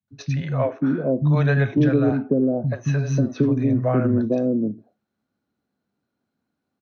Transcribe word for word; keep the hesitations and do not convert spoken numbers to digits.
of good and citizens for the environment.